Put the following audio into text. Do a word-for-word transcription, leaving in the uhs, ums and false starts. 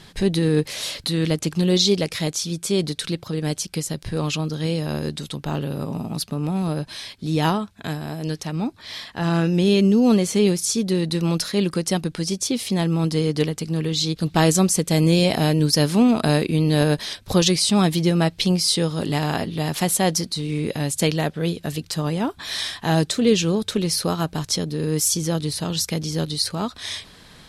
peu de, de la technologie, de la créativité et de toutes les problématiques que ça peut engendrer, euh, dont on parle en, en ce moment, euh, l'I A euh, notamment. Euh, mais nous, on essaye aussi de, de montrer le côté un peu positif finalement des, de la technologie. Donc par exemple, cette année, euh, nous avons euh, une euh, projection, un vidéomapping sur la, la façade du euh, State Library of Victoria, euh, tous les jours, tous les soirs, à partir de six heures du soir jusqu'à dix heures du soir.